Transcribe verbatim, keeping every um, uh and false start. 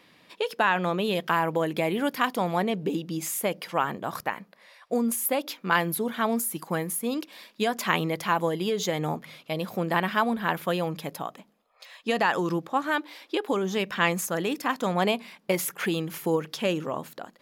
یک برنامه غربالگری رو تحت عنوان بیبی سک رو انداختن. اون سک منظور همون سیکونسینگ یا تعیین توالی ژنوم، یعنی خوندن همون حرفای اون کتابه. یا در اروپا هم یه پروژه پنج ساله‌ای تحت عنوان اسکرین فور کی راه افتاد